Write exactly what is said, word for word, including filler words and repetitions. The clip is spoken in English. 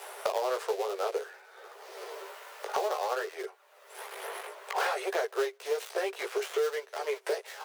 The honor for one another. I want to honor you. Wow, you got a great gift. Thank you for serving. I mean, th-